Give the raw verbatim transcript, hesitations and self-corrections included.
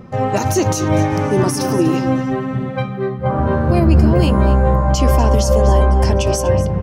That's it! We must flee. Where are we going? To your father's villa in the countryside.